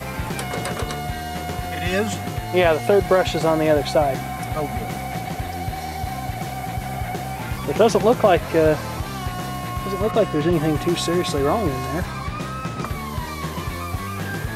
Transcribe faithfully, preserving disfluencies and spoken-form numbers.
It is? Yeah, the third brush is on the other side. Oh, good. It doesn't look like uh, doesn't look like there's anything too seriously wrong in there.